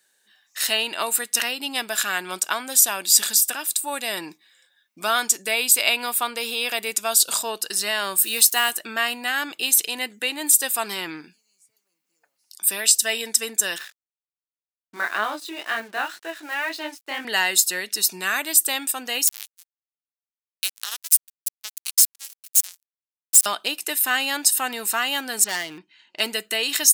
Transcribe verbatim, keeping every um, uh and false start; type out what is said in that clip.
geen overtredingen begaan, want anders zouden ze gestraft worden. Want deze engel van de Heere, dit was God zelf. Hier staat, mijn naam is in het binnenste van hem. Vers tweeëntwintig. Maar als u aandachtig naar zijn stem luistert, dus naar de stem van deze, zal ik de vijand van uw vijanden zijn en de tegenstander